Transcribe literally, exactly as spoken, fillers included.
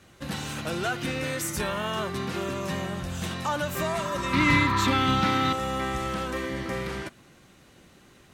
A lucky stumble on a four-leaf chart.